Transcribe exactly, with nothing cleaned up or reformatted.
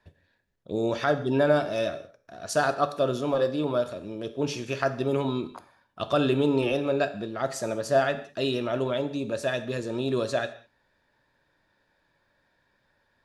وحابب ان انا آه، اساعد اكتر الزملاء دي، وما يخ- ما يكونش في حد منهم اقل مني علما. لا بالعكس، انا بساعد اي معلومه عندي بساعد بيها زميلي واساعد